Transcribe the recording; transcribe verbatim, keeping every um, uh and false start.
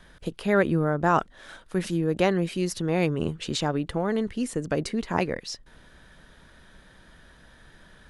Take care what you are about, for if you again refuse to marry me, she shall be torn in pieces by two tigers."